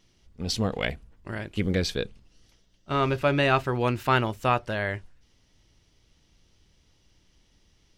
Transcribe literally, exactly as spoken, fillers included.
in a smart way. Right. Keeping guys fit. Um, if I may offer one final thought there.